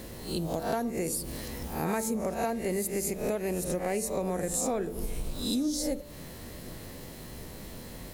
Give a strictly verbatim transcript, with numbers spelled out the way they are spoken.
importantes, la más importante en este sector de nuestro país como Repsol, y un sector